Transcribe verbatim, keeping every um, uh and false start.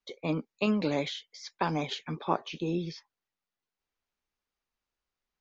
in English, Spanish and Portuguese.